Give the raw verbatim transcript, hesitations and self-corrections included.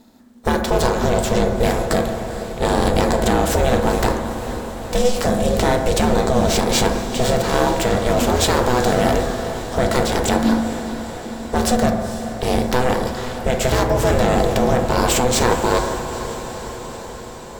那通常会出现两个呃两个比较负面的观感。第一个应该比较能够想象，就是他觉得有双下巴的人会看起来比较胖。那这个诶当然了，因为绝大部分的人都会把双下巴